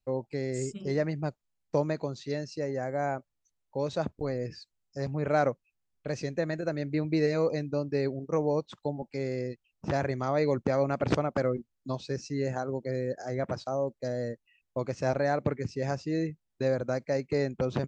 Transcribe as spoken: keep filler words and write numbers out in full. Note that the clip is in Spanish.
o que Sí, ella misma tome conciencia y haga cosas, pues es muy raro. Recientemente también vi un video en donde un robot como que se arrimaba y golpeaba a una persona, pero no sé si es algo que haya pasado que, o que sea real, porque si es así, de verdad que hay que entonces